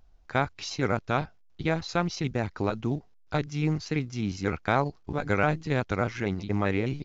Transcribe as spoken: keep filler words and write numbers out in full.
Как сирота, я сам себя кладу, один среди зеркал в ограде отражений морей.